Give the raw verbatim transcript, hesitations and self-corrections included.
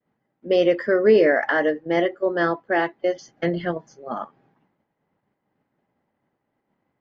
made a career out of medical malpractice and health law.